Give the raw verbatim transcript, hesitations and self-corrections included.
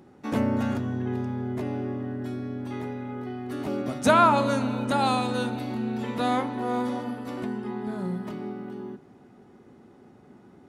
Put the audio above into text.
My darling, darling, darling.